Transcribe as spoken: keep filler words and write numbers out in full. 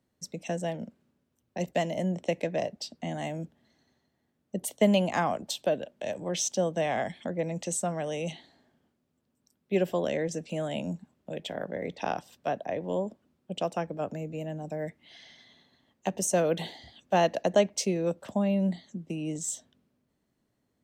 It's because I'm, I've been in the thick of it, and I'm, it's thinning out, but we're still there. We're getting to some really beautiful layers of healing, which are very tough, but I will, which I'll talk about maybe in another episode. But I'd like to coin these